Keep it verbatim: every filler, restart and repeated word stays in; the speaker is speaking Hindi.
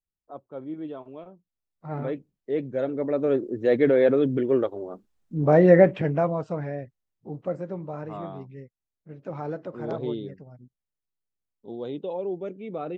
अब कभी भी जाऊंगा हाँ। भाई, एक गर्म कपड़ा तो, जैकेट वगैरह तो बिल्कुल रखूंगा। भाई अगर ठंडा मौसम है, ऊपर से तुम बारिश में हाँ, भीगे, फिर तो हालत तो खराब वही होनी है तुम्हारी। वही तो, और ऊपर की बारिश